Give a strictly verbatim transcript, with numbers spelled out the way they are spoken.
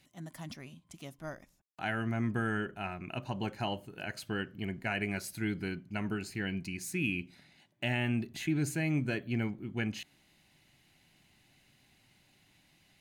in the country to give birth. I remember um, a public health expert, you know, guiding us through the numbers here in D C, and she was saying that, you know, when she